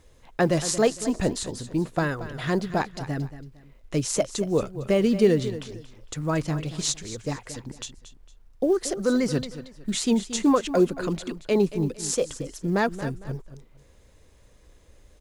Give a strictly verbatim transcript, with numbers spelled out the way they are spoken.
and their slates and pencils had been found and handed back to them, they set to work very diligently to write out a history of the accident. All except the lizard, who seemed too much overcome to do anything but sit with its mouth open.